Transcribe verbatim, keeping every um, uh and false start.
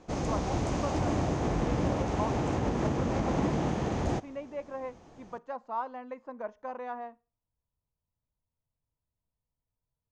ਤੁਸੀਂ ਨਹੀਂ ਦੇਖ ਰਹੇ ਕਿ ਬੱਚਾ ਸਾਹ ਲੈਣ ਲਈ ਸੰਘਰਸ਼ ਕਰ ਰਿਹਾ ਹੈ।